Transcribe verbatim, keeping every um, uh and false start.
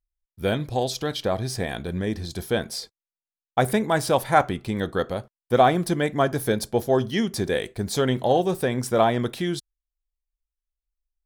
Then Paul stretched out his hand and made his defense. "I think myself happy, King Agrippa, that I am to make my defense before you today concerning all the things that I am accused